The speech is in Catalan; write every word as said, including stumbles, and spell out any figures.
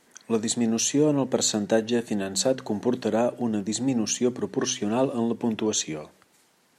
La disminució en el percentatge finançat comportarà una disminució proporcional en la puntuació.